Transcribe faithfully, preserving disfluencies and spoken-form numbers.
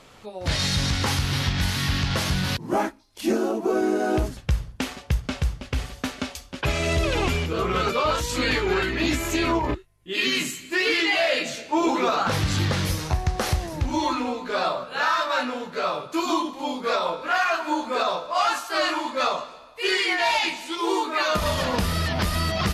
Four. Rock your world. Dobrodošli u emisiju Iz Teenage ugla. Bun ugao, ravan ugao, tup ugao, prav ugao, oštar ugao, Teenage ugao.